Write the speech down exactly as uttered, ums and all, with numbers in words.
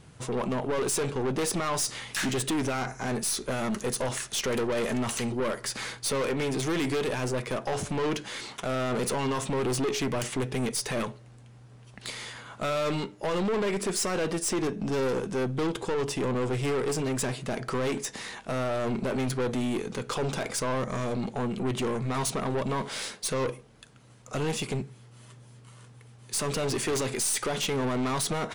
or whatnot. Well, it's simple. With this mouse, you just do that and it's um, it's off straight away and nothing works. So it means it's really good. It has like an off mode. Um, its on and off mode is literally by flipping its tail. Um, on a more negative side, I did see that the, the build quality on over here isn't exactly that great. Um, that means where the, the contacts are um, on with your mouse mat and whatnot. So I don't know if you can, sometimes it feels like it's scratching on my mouse mat.